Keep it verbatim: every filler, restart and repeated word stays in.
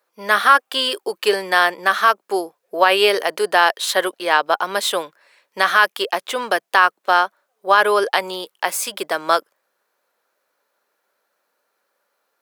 ꯅꯍꯥꯛꯀꯤ ꯎꯀꯤꯜꯅ ꯅꯍꯥꯛꯄꯨ ꯋꯥꯌꯦꯜ ꯑꯗꯨꯗ ꯁꯔꯨꯛ ꯌꯥꯕ ꯑꯃꯁꯨꯡ ꯅꯍꯥꯛꯀꯤ ꯑꯆꯨꯝꯕ ꯇꯥꯛꯄ ꯋꯥꯔꯣꯜ ꯑꯅꯤ ꯑꯁꯤꯒꯤꯗꯃꯛ